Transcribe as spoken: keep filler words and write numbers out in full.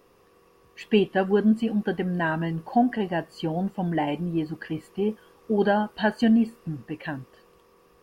Später wurden sie unter dem Namen Kongregation vom Leiden Jesu Christi oder Passionisten bekannt.